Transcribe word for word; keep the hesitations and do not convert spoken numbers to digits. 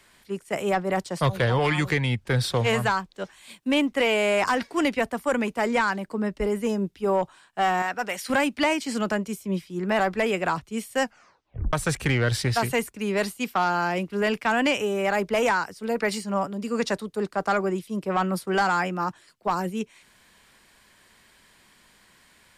e avere accesso okay, a un all you can eat, insomma. Esatto. Mentre alcune piattaforme italiane, come per esempio eh, vabbè, su Rai Play ci sono tantissimi film, Rai Play è gratis. Basta iscriversi, Basta sì. iscriversi, fa include il canone, e Rai Play ha, su Rai Play ci sono, non dico che c'è tutto il catalogo dei film che vanno sulla Rai, ma quasi.